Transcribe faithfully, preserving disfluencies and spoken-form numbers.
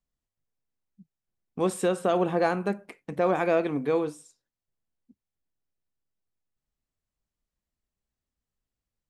بص يا اسطى، اول حاجه عندك انت، اول حاجه راجل متجوز.